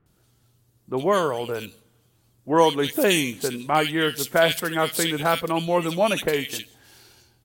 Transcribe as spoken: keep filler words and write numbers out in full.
the world and worldly things. And my years of pastoring, I've seen it happen on more than one occasion.